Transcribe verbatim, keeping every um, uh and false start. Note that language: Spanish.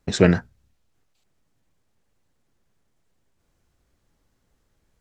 Me suena.